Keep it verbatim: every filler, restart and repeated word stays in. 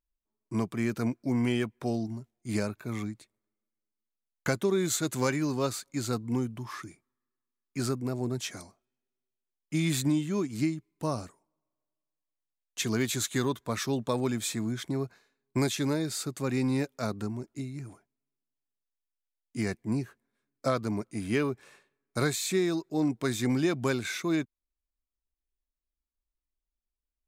но при этом умея полно, ярко жить, который сотворил вас из одной души, из одного начала, и из нее ей пару. Человеческий род пошел по воле Всевышнего, начиная с сотворения Адама и Евы. И от них, Адама и Евы, рассеял он по земле большое